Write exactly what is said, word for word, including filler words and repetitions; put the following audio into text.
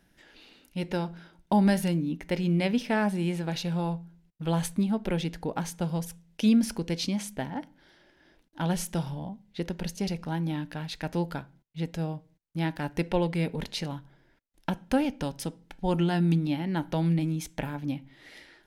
Je to omezení, který nevychází z vašeho vlastního prožitku a z toho, s kým skutečně jste, ale z toho, že to prostě řekla nějaká škatulka, že to nějaká typologie určila. A to je to, co podle mě na tom není správně.